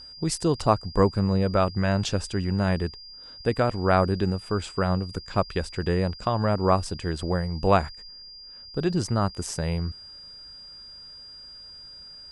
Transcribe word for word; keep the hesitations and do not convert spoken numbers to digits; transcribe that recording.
We still talk brokenly about Manchester United. They got routed in the first round of the Cup yesterday, and Comrade Rossiter is wearing black. But it is not the same.